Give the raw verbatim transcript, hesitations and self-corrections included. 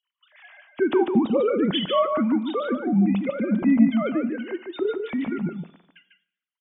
Jedoch muss allerdings starke Bezeichnungen nicht alle digitalen Effekte erzielen.